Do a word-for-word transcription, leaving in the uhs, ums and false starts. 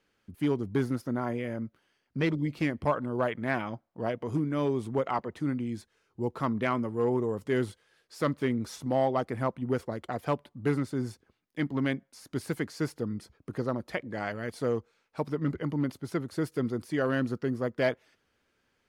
field of business than I am. Maybe we can't partner right now, right? But who knows what opportunities will come down the road, or if there's something small I can help you with. Like I've helped businesses implement specific systems because I'm a tech guy, right? So help them implement specific systems and C R Ms and things like that.